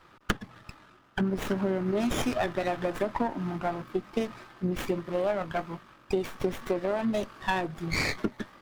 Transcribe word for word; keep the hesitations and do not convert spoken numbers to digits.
Amasohoro menshi agaragaza ko umugabo ufite imisemburo y'abagabo (testosterone ihagije)